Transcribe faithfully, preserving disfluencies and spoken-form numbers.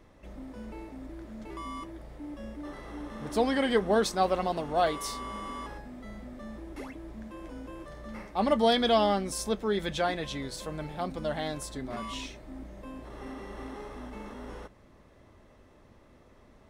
It's only gonna get worse now that I'm on the right. I'm gonna blame it on slippery vagina juice from them humping their hands too much.